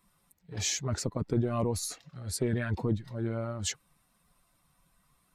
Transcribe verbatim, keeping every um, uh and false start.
és megszakadt egy olyan rossz szériánk, hogy, hogy